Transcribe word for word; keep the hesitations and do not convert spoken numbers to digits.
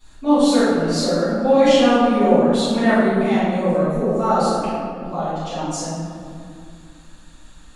"Most certainly, sir. The boy shall be yours, whenever you hand me over a full thousand," replied Johnson.